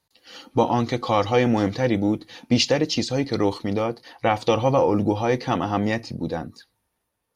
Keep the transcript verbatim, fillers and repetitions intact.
با آنکه کارهای مهمتری بود، بیشتر چیزهایی که رخ میداد رفتارها و الگوهای کم اهمیتی بودند.